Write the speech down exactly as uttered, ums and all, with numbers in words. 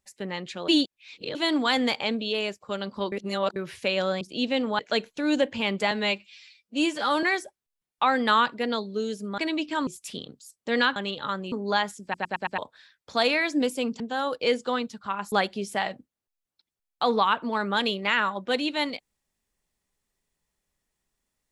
exponentially, even when the N B A is quote unquote through failing, even what like through the pandemic, these owners are not going to lose money. They're going to become these teams. They're not money on the less valuable players. Missing time, though, is going to cost, like you said, a lot more money now. But even